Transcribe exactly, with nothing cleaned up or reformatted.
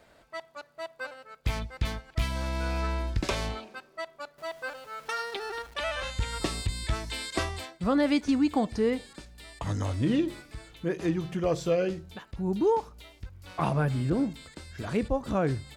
Vous en avez-y oui compté? Un ami? Mais et où tu l'as sais? Bah, au bourg? Ah bah dis donc, je l'aurais pas cru.